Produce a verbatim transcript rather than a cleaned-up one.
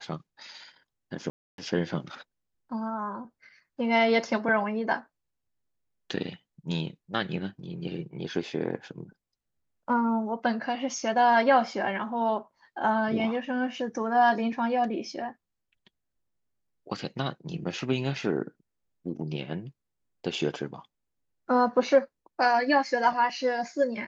上，但是身上的。啊，应该也挺不容易的。对你，那你呢？你你你是学什么的？嗯，我本科是学的药学，然后呃，研究哇，生是读的临床药理学。我天，那你们是不是应该是五年的学制吧？呃，不是，呃，药学的话是四年。